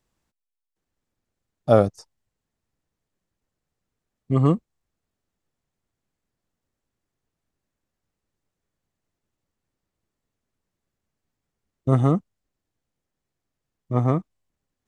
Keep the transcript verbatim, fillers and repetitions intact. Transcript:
Evet. Hı hı. Hı hı. Hı hı.